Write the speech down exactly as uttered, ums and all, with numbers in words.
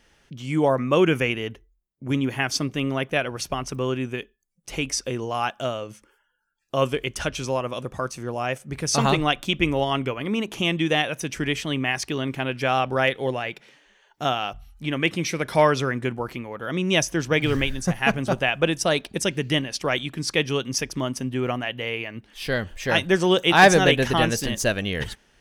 you are motivated when you have something like that, a responsibility that takes a lot of other, it touches a lot of other parts of your life, because something uh-huh. like keeping the lawn going, I mean, it can do that. That's a traditionally masculine kind of job, right? Or like, uh, you know, making sure the cars are in good working order. I mean, yes, there's regular maintenance that happens with that, but it's like it's like the dentist, right? You can schedule it in six months and do it on that day. And sure, sure. I, there's a. It, I haven't been to constant... the dentist in seven years.